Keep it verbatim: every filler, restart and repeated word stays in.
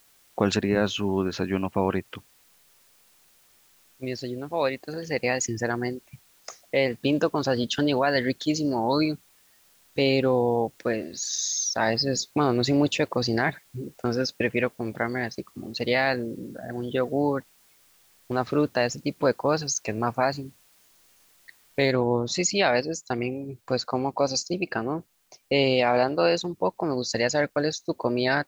¿Cuál sería su desayuno favorito? Mi desayuno favorito es el cereal, sinceramente. El pinto con salchichón igual, es riquísimo, obvio, pero pues a veces, bueno, no soy mucho de cocinar, entonces prefiero comprarme así como un cereal, un yogur, una fruta, ese tipo de cosas, que es más fácil. Pero sí, sí, a veces también pues como cosas típicas, ¿no? Eh, hablando de eso un poco, me gustaría saber cuál es tu comida